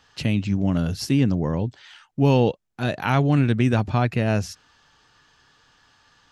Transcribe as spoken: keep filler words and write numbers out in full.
change you want to see in the world. Well, I, I wanted to be the podcast